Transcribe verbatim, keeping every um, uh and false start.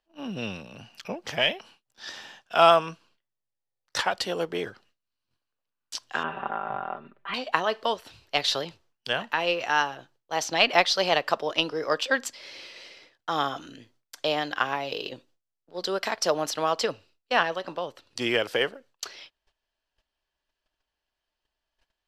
Hmm. Okay. Um, cocktail or beer? Um, I I like both actually. Yeah. I uh last night actually had a couple Angry Orchards. Um, and I will do a cocktail once in a while too. Yeah, I like them both. Do you got a favorite?